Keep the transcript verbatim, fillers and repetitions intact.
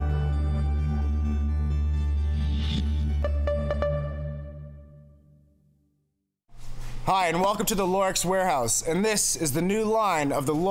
Hi, and welcome to the Lorex Warehouse, and this is the new line of the